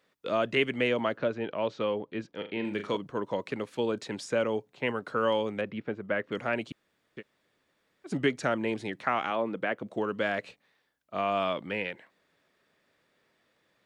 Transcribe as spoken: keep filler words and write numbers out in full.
Uh, David Mayo, my cousin, also is in the COVID protocol. Kendall Fuller, Tim Settle, Cameron Curl, and that defensive backfield. Heineke. Some big time names in here. Kyle Allen, the backup quarterback. Uh, man.